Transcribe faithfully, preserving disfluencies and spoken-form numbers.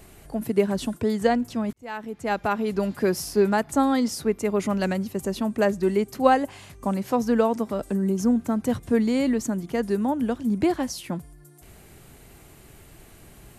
Confédération paysanne qui ont été arrêtés à Paris donc ce matin. Ils souhaitaient rejoindre la manifestation place de l'Étoile. Quand les forces de l'ordre les ont interpellés, le syndicat demande leur libération.